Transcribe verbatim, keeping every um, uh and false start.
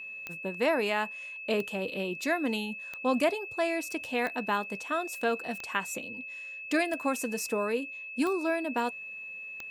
of Bavaria, aka Germany, while getting players to care about the townsfolk of Tassing. During the course of the story, you'll learn about